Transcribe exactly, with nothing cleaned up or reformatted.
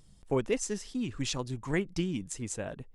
For this is he who shall do great deeds, he said.